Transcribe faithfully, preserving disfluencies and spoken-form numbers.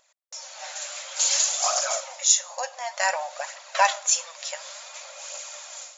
Пешеходная дорога. Картинки.